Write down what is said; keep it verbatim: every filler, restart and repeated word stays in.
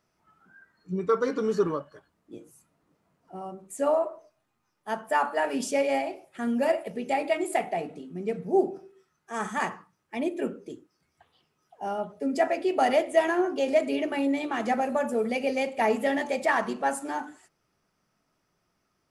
स्मिताताई तुम्ही सुरुवात करा. येस. सो आजचा आपला विषय आहे हंगर, एपिटाईट आणि सटायटी, म्हणजे भूक, आहार आणि तृप्ती. तुमच्यापैकी बरेच जण गेले दीड महिने माझ्या बरोबर जोडले गेलेत. काही जण त्याच्या आधीपासनं